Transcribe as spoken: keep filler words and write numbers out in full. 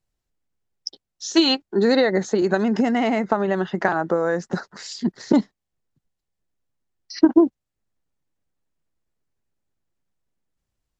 Sí, yo diría que sí. Y también tiene familia mexicana todo esto.